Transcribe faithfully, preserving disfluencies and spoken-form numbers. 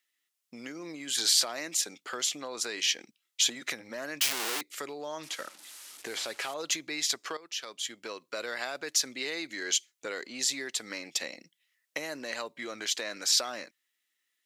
Noom uses science and personalization, so you can manage your weight for the long term. Their psychology-based approach helps you build better habits and behaviors that are easier to maintain. And they help you understand the science.